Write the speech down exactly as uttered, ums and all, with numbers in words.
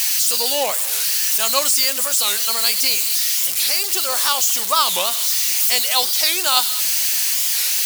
to the Lord. Now notice the end of verse number nineteen. And came to their house to Rabbah, and Elkanah